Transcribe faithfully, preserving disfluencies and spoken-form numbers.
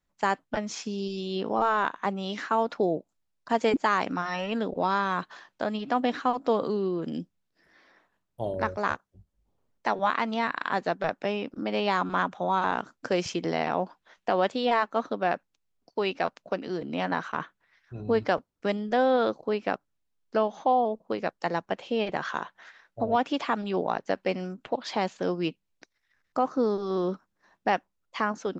จัดบัญชีว่าอันนี้เข้าถูกค่าใช้จ่ายไหมหรือว่าตัวนี้ต้องไปเข้าตัวอื่นอ๋อหลักๆแต่ว่าอันเนี้ยอาจจะแบบไม่ไม่ได้ยากมากเพราะว่าเคยชินแล้วแต่ว่าที่ยากก็คือแบบคุยกับคนอื่นเนี่ยแหละค่ะอืมคุยกับเวนเดอร์คุยกับโลคอลคุยกับแต่ละประเทศอะค่ะเพราะว่าอ๋อที่ทำอยู่อะจะเป็นพวกแชร์เซอร์วิสก็คือแบบทางศูนย์